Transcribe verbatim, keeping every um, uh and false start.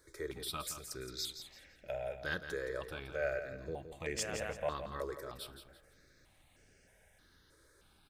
substances. Uh, that day, I'll tell you that, and the whole place was like a Bob Marley concert.